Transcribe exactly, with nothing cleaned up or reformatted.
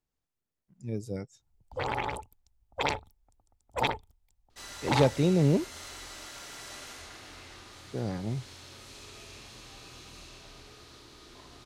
Exato. Já tem no um? Cara.